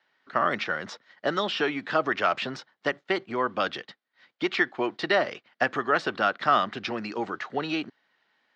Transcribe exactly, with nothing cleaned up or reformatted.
car insurance, and they'll show you coverage options that fit your budget. Get your quote today at Progressive dot com to join the over twenty-eight